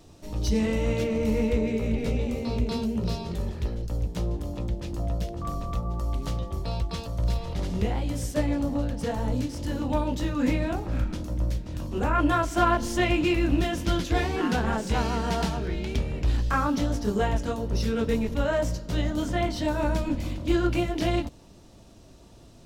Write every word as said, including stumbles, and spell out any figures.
Change. Now you're saying the words I used to want to hear. Well, I'm not sorry to say you missed the train, my dear. I'm just a last hope. I should have been your first realization. You can take